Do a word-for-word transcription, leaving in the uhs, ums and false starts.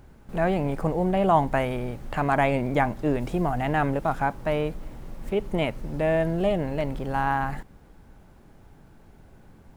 แล้วอย่างนี้คุณอุ้มได้ลองไปทำอะไรอย่างอื่นที่หมอแนะนำหรือเปล่าครับไปฟิตเนสเดินเล่นเล่นกีฬา